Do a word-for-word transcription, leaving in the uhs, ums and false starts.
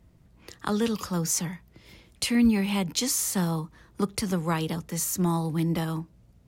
A little closer. Turn your head just so. Look to the right out this small window.